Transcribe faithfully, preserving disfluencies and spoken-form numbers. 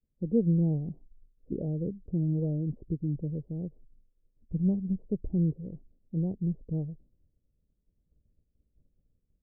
"Forgive Nora," she added, turning away and speaking to herself, "but not Mister Pendril and not Miss Garth."